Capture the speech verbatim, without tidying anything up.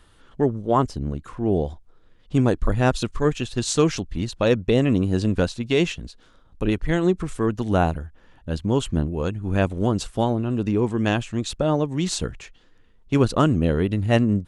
were wantonly cruel. He might perhaps have purchased his social peace by abandoning his investigations, but he apparently preferred the latter, as most men would who have once fallen under the overmastering spell of research. He was unmarried and had